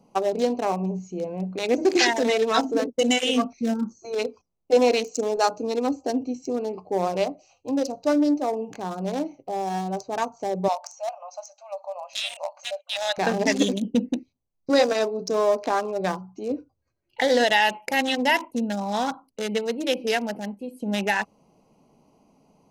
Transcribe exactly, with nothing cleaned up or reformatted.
Vabbè, rientravamo insieme, quindi questo caso mi è Eh, rimasto proprio tantissimo, tenerissimo. sì, tenerissimo, esatto, mi è rimasto tantissimo nel cuore. Invece attualmente ho un cane, eh, la sua razza è Boxer, non so se tu lo conosci, Boxer Sì, come molto cane. carini. Tu hai mai avuto cani o gatti? Allora, cani o gatti no, e devo dire che io amo tantissimo i gatti.